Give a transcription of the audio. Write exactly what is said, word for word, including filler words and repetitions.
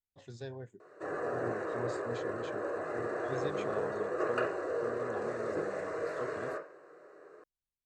معرفش ازاي وافق. إمم، خلاص ماشي يا باشا اتفقنا. عايز يمشي وخلاص. فكل كل ده من عمايل الصبح بس.